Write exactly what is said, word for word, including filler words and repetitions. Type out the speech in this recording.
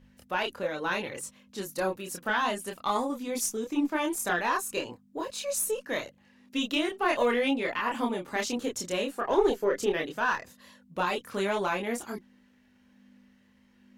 Fight clear aligners. Just don't be surprised if all of your sleuthing friends start asking, what's your secret? Begin by ordering your at-home impression kit today for only fourteen ninety-five. Bite clear aligners are